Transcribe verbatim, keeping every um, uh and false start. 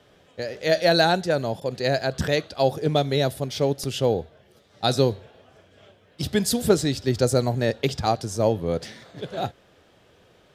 Er, er, er lernt ja noch und er, er trägt auch immer mehr von Show zu Show. Also, ich bin zuversichtlich, dass er noch eine echt harte Sau wird. Ja.